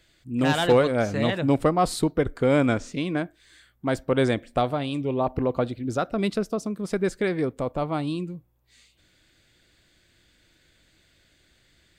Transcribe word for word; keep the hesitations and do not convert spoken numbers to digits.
Não, Caralho, foi, é, não, não foi uma super cana assim, né? Mas, por exemplo, estava indo lá pro local de crime, exatamente a situação que você descreveu, tal, tava indo...